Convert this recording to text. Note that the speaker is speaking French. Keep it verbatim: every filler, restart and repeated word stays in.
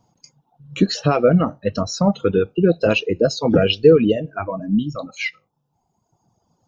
Cuxhaven est un centre de pilotage et d'assemblage d'éoliennes avant la mise en offshore.